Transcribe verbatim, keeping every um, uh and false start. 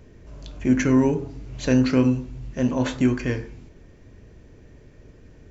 Futuro Centrum and Osteocare